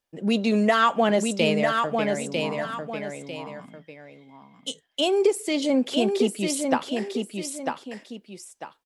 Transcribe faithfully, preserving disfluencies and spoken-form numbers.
We do not want to stay there for very long. We do not want to stay there for very long. Indecision can't keep you stuck. Can't keep you stuck. Can't keep you stuck.